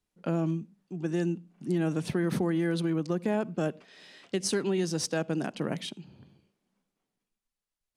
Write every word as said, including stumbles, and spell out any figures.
um, within, you know, the three or four years we would look at, but it certainly is a step in that direction.